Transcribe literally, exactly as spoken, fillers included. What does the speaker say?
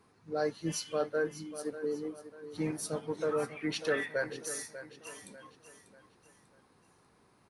Like his father, he is a very keen supporter of Crystal Palace.